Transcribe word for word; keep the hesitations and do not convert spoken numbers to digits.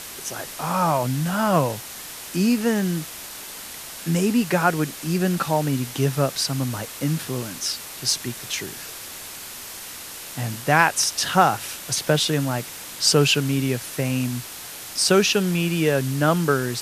It's like, oh no, even maybe God would even call me to give up some of my influence to speak the truth. And that's tough, especially in like social media fame. Social media numbers